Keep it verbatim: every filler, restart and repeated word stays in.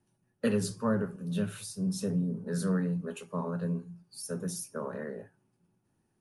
It is part of the Jefferson City, Missouri Metropolitan Statistical Area.